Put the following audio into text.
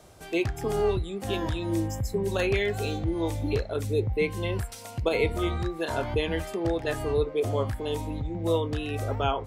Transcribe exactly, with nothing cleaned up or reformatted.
thick tool, you can use two layers and you will get a good thickness. But if you're using a thinner tool that's a little bit more flimsy, you will need about